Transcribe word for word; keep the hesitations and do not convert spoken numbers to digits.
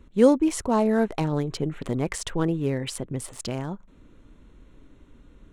"You'll be Squire of Allington for the next twenty years," said Missus Dale.